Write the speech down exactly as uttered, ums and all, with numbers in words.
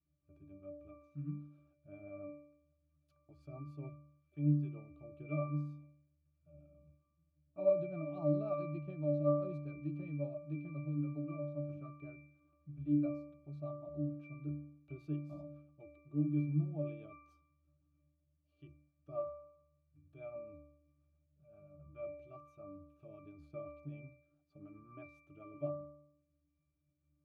till din webbplats. Mm. Eh, och sen så finns det ju då konkurrens. Eh. Ja, du menar alla, det kan ju vara så att, ja just det, det kan ju vara, det kan ju vara hundra bolag som försöker bli bäst på samma ord som du. Precis. Ja. Och Googles mål är att hitta den eh, webbplatsen för din sökning som är mest relevant.